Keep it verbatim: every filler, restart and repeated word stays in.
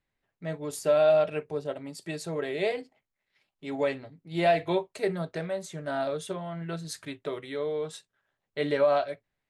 Me gusta reposar mis pies sobre él. Y bueno, y algo que no te he mencionado son los escritorios elevados,